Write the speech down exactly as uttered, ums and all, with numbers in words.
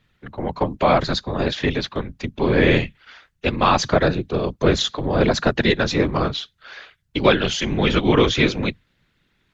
como comparsas, como desfiles con tipo de, de máscaras y todo, pues como de las Catrinas y demás. Igual no estoy muy seguro si es muy